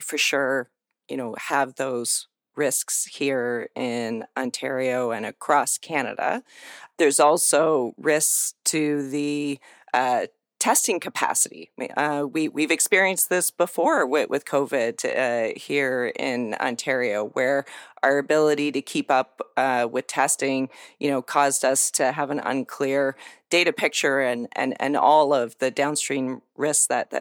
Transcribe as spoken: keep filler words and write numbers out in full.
for sure, you know, have those risks here in Ontario and across Canada. There's also risks to the uh, testing capacity. Uh, we, we've experienced this before with, with COVID uh, here in Ontario, where our ability to keep up uh, with testing, you know, caused us to have an unclear data picture and and, and all of the downstream risks that, that